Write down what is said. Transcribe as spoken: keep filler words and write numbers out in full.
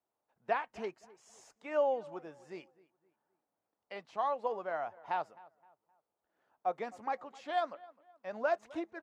That takes skills with a Z. And Charles Oliveira has them. Against Michael Chandler. And let's keep in